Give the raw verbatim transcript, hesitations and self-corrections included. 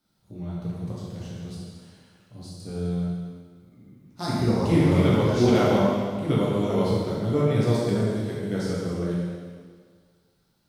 akkumulátorkapacitását azt, azt hány kilowatt órával szokták megadni, ez azt jelenti, hogy veszel belőle egy